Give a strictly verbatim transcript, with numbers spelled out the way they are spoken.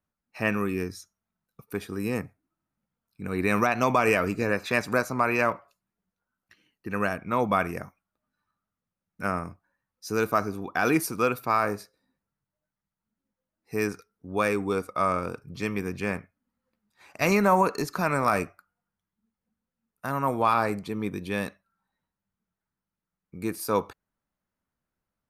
Henry is officially in. You know, he didn't rat nobody out. He got a chance to rat somebody out. Didn't rat nobody out. Uh, solidifies his, at least solidifies his way with uh, Jimmy the Gent. And you know what? It's kind of like, I don't know why Jimmy the Gent gets so